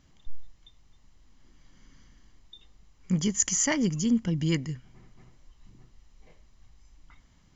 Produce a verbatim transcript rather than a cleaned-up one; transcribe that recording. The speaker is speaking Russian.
детский садик день победы